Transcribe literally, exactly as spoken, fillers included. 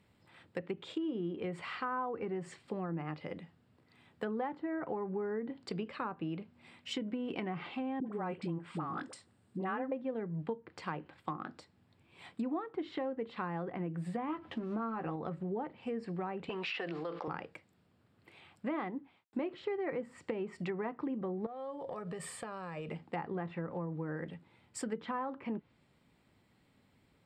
But the key is how it is formatted. The letter or word to be copied should be in a handwriting font, not a regular book-type font. You want to show the child an exact model of what his writing should look like. Then, make sure there is space directly below or beside that letter or word, so the child can